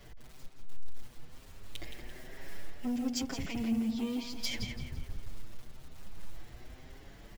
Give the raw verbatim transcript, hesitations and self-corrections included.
Эротика в фильме есть.